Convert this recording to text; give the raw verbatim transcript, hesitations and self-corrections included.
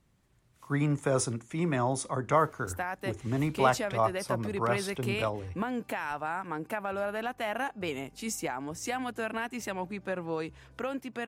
Green pheasant females are darker, with many black dots on the breast and belly. Mancava, mancava l'ora della terra. Bene, ci siamo, siamo tornati, siamo qui per voi, pronti per